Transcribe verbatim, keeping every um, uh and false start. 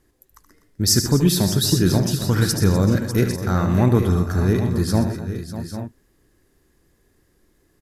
Mais ces produits sont aussi des antiprogestérones et, à un moindre degré, des anti